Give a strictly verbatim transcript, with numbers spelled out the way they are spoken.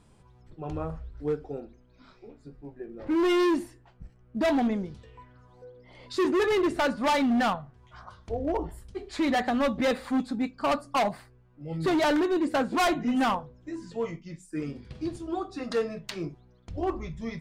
Mama, welcome. What's the problem now? Please, don't mommy me. She's leaving this house right now. For what? A tree that cannot bear fruit to be cut off. Mommy, so you are leaving this house right this, now. This is what you keep saying. It will not change anything. God will do it